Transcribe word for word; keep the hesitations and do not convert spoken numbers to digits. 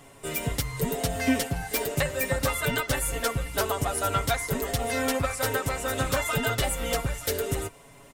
Now my pass on a pass, pass on a pass on a pass on a bless me up.